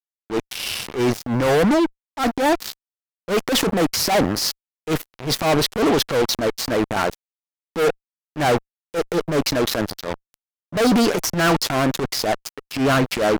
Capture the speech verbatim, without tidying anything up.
which is normal, I guess. I mean, this would make sense if his father's killer was called Snake, Snake Eyes. But, no, it, it makes no sense at all. Maybe it's now time to accept that G I. Joe